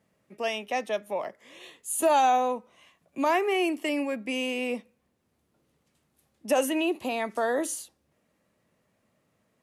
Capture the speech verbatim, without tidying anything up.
playing catch up for. So my main thing would be, does it need Pampers?